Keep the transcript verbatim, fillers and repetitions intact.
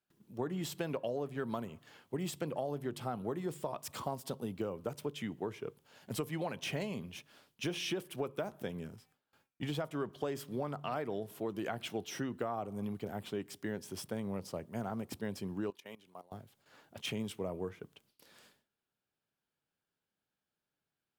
Where do you spend all of your money? Where do you spend all of your time? Where do your thoughts constantly go? That's what you worship. And so if you want to change, just shift what that thing is. You just have to replace one idol for the actual true God, and then we can actually experience this thing where it's like, man, I'm experiencing real change in my life. I changed what I worshiped.